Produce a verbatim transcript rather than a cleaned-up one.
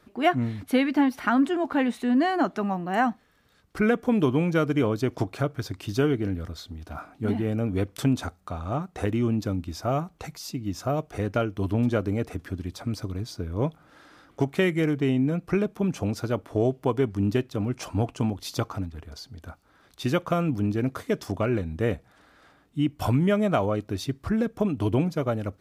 있고요. 음. 제이비타임즈 다음 주목할 뉴스는 어떤 건가요? 플랫폼 노동자들이 어제 국회 앞에서 기자회견을 열었습니다. 여기에는 네. 웹툰 작가, 대리운전기사, 택시기사, 배달 노동자 등의 대표들이 참석을 했어요. 국회에 계류되어 있는 플랫폼 종사자 보호법의 문제점을 조목조목 지적하는 자리였습니다. 지적한 문제는 크게 두 갈래인데 이 법명에 나와 있듯이 플랫폼 노동자가 아니라